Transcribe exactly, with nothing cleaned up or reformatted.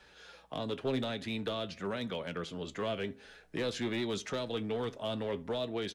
On the twenty nineteen Dodge Durango Henderson was driving. The S U V was traveling north on North Broadway